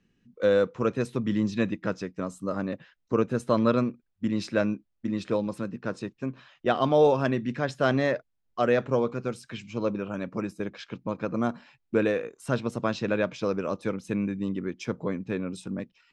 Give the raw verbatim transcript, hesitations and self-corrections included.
e, protesto bilincine dikkat çektin aslında. Hani protestanların bilinçlen bilinçli olmasına dikkat çektin. Ya ama o hani birkaç tane araya provokatör sıkışmış olabilir. Hani polisleri kışkırtmak adına böyle saçma sapan şeyler yapmış olabilir. Atıyorum senin dediğin gibi çöp konteyneri sürmek.